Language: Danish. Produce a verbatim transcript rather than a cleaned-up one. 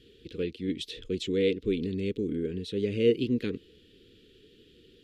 et religiøst ritual på en af naboøerne, så jeg havde ikke engang